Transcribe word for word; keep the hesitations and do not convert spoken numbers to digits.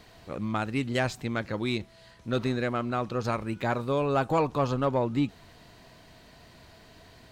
Madrid, llàstima que avui no tindrem amb naltros a Ricardo, la qual cosa no vol dir